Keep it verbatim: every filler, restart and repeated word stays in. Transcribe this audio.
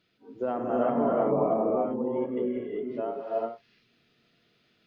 nzamaraho abantu bo muri Egiputa